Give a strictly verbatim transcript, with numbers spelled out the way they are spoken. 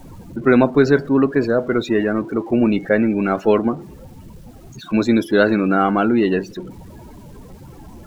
El problema puede ser tú lo que sea, pero si ella no te lo comunica de ninguna forma, es como si no estuvieras haciendo nada malo y ella esté